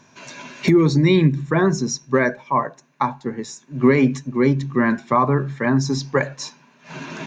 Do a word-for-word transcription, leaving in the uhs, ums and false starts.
He was named Francis Bret Harte after his great-great-grandfather Francis Bret.